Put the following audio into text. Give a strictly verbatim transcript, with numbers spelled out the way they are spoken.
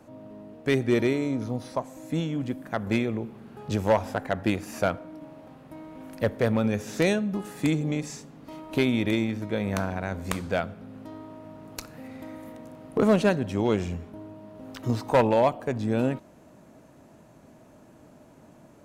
perdereis um só fio de cabelo de vossa cabeça. É permanecendo firmes que ireis ganhar a vida. O Evangelho de hoje nos coloca diante